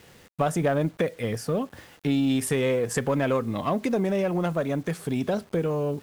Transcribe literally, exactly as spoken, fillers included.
básicamente eso, y se, se pone al horno. Aunque también hay algunas variantes fritas, pero